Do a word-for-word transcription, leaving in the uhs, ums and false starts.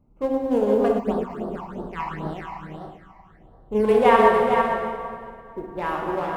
พรุ่งนี้มันจะถึงแล้วหิวหรือยังหิวยาวด้วย